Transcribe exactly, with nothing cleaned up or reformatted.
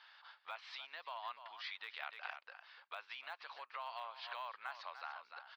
و سینه با آن پوشیده گردد و زینت خود را آشکار نسازند